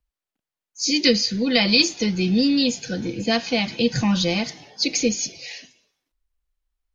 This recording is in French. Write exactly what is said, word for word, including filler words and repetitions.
Ci-dessous la liste des ministres des Affaires étrangères successifs.